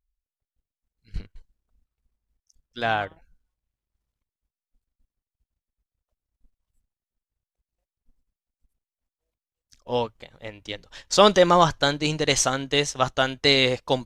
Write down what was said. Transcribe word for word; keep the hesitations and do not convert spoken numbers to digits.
Ujú. Claro, ok, entiendo. Son temas bastante interesantes, bastante complejos